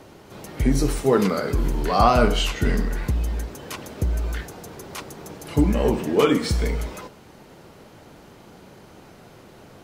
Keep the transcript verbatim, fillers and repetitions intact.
He's a Fortnite live streamer. Who knows what he's thinking?